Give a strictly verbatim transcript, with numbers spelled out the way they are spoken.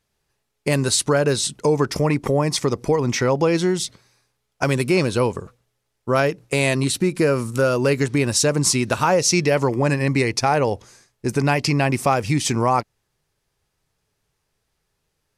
and the spread is over twenty points for the Portland Trailblazers, I mean, the game is over, right? And you speak of the Lakers being a seven seed. The highest seed to ever win an N B A title is the nineteen ninety-five Houston Rockets.